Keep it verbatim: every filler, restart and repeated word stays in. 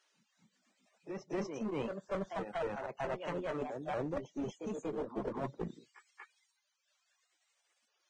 destiné comme ça à la carrière médiane, justice et beaucoup de montres.